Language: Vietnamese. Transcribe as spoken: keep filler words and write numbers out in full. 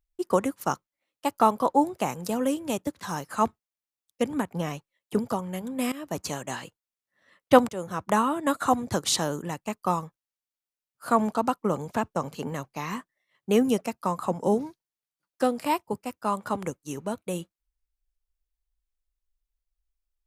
Ý của Đức Phật, các con có uống cạn giáo lý ngay tức thời không? Kính bạch Ngài, chúng con nấn ná và chờ đợi. Trong trường hợp đó, nó không thực sự là các con. Không có bất luận pháp toàn thiện nào cả, nếu như các con không uống. Cơn khát của các con không được dịu bớt đi.